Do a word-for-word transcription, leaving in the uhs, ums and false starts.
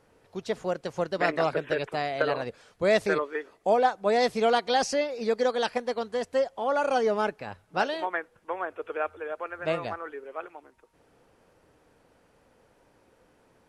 Escuche fuerte, fuerte para Venga, toda la gente que está en lo, la radio. Voy a decir, hola, voy a decir hola clase y yo quiero que la gente conteste hola Radiomarca, ¿vale? Un momento, un momento, te voy a, le voy a poner de nuevo manos libres, ¿vale? Un momento.